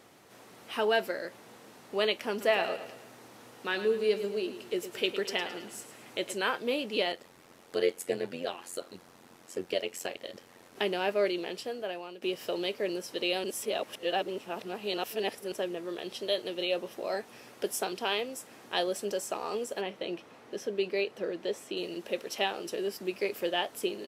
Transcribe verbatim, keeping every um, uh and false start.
However, when it comes out, my movie of the week is Paper Towns. It's not made yet, but it's gonna be awesome. So get excited. I know I've already mentioned that I want to be a filmmaker in this video, and see how I've been since I've never mentioned it in a video before, but sometimes I listen to songs and I think, this would be great for this scene in Paper Towns, or this would be great for that scene